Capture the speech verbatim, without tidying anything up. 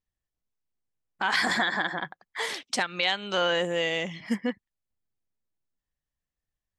Chambeando desde...